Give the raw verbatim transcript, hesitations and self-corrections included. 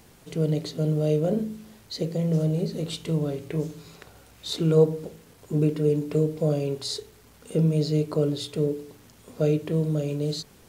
first one x one y one, second one is x two y two. Slope between two points m is equals to y two minus